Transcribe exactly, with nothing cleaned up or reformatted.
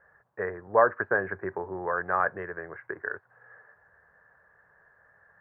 a large percentage of people who are not native English speakers.